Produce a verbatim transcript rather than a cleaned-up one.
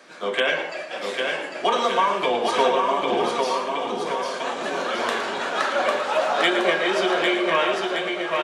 Okay? Okay? What are the Mongols going on? And is it